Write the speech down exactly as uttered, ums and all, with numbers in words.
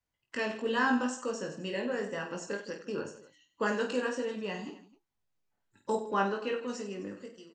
Calcula ambas cosas, míralo desde ambas perspectivas. ¿Cuándo quiero hacer el viaje o cuándo quiero conseguir mi objetivo?